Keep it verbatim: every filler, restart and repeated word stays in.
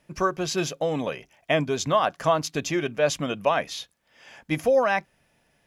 purposes only and does not constitute investment advice. Before act